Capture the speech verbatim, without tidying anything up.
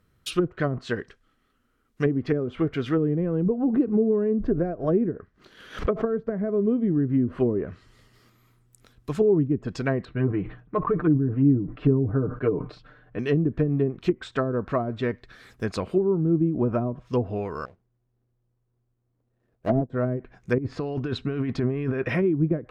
Swift concert. Maybe Taylor Swift was really an alien, but we'll get more into that later. But first, I have a movie review for you. Before we get to tonight's movie, I'll quickly review Kill Her Goats, an independent Kickstarter project that's a horror movie without the horror. That's right, they sold this movie to me that, hey, we got